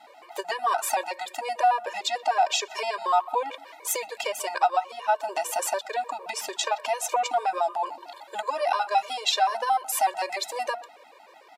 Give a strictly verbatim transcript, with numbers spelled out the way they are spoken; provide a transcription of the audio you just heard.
Di dema serdegirtinê de bi hiceta şüpheya maqûl sî du kesên avahî hatin desteserkirin ku bîst û çar kes rojnamevan bûn. Li gorî agahiyê şahidan serdegirtinê de